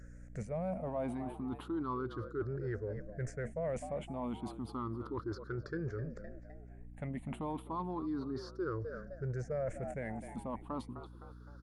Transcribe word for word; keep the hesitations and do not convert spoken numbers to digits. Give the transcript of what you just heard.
Desire arising from the true knowledge of good and evil, insofar as such knowledge is concerned with what is contingent, can be controlled far more easily still than desire for things that are present.